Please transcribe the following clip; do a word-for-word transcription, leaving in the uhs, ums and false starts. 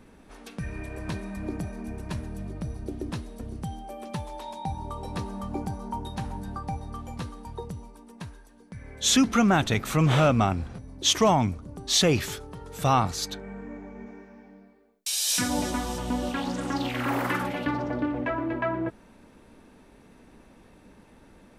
Supramatic from Hermann. Strong, safe, fast.